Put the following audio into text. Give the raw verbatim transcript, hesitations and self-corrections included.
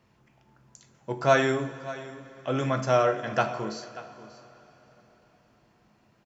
Okayu, alu matar, and tacos.